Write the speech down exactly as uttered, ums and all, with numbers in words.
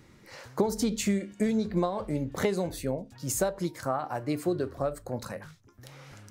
constitue uniquement une présomption qui s'appliquera à défaut de preuve contraire.